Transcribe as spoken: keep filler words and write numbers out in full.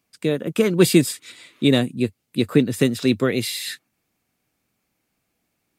It's good. Again, which is, you know, your, your quintessentially British